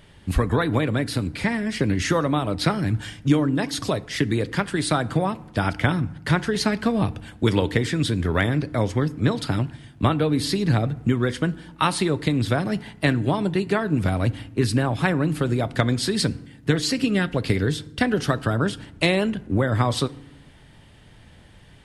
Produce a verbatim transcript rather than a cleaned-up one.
For a great way to make some cash in a short amount of time, your next click should be at countryside co op dot com. Countryside Co-op, with locations in Durand, Ellsworth, Milltown, Mondovi Seed Hub, New Richmond, Osseo Kings Valley, and Wamadi Garden Valley, is now hiring for the upcoming season. They're seeking applicators, tender truck drivers, and warehouse